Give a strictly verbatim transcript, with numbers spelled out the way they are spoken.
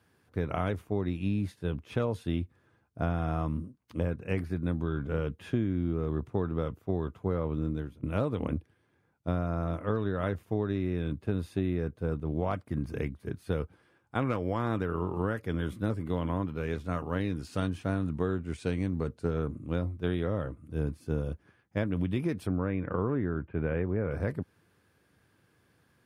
at I forty east of Chelsea um, at exit number uh, two, uh, reported about four twelve, and then there's another one uh, earlier, I forty in Tennessee at uh, the Watkins exit. So I don't know why they're wrecking. There's nothing going on today. It's not raining. The sun's shining. The birds are singing. But, uh, well, there you are. It's uh, happening. We did get some rain earlier today. We had a heck of